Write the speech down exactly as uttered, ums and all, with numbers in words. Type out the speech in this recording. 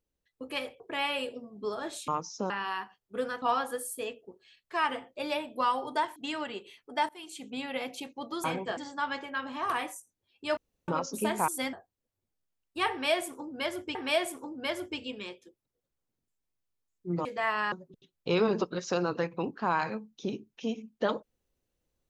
Porque comprei um blush Nossa. da Bruna Rosa seco. Cara, ele é igual o da Beauty. O da Fenty Beauty é tipo duzentos e noventa e nove reais. E eu Nossa, comprei por sessenta. E é mesmo, o mesmo, mesmo, o mesmo pigmento. Da... Eu, eu tô pressionando até com caro. Que, que tão